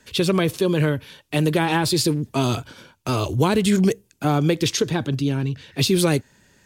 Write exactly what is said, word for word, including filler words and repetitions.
She had somebody filming her, and the guy asked, he said, uh, uh, why did you uh, make this trip happen, Deani? And she was like,